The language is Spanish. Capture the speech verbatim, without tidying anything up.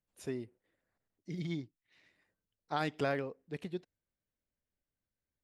Sí. Y, ay, claro, es que yo,